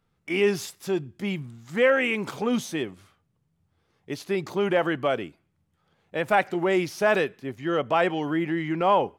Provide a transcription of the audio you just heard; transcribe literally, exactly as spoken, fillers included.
is to be very inclusive. It's to include everybody. In fact, the way he said it, if you're a Bible reader, you know.